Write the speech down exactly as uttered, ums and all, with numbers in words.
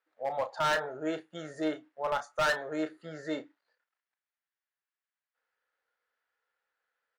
One more time, refuser. One last time, refuser.